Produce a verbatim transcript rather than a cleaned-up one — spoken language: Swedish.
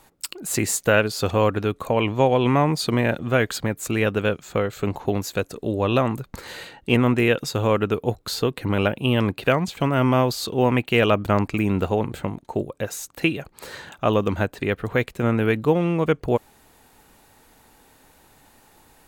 Sist där så hörde du Carl Wahlman som är verksamhetsledare för Funktionsvett Åland. Innan det så hörde du också Camilla Enkrans från Emmaus och Mikaela Brandt Lindholm från K S T. Alla de här tre projekten är nu igång och vi på